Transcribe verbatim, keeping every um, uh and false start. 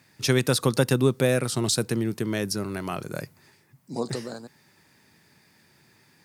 Ci avete ascoltati a due per, sono sette minuti e mezzo, non è male, dai. Molto bene.